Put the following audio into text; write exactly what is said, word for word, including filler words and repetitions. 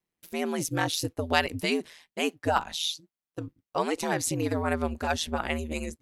families meshed at the wedding. They they gush. The only time I've seen either one of them gush about anything is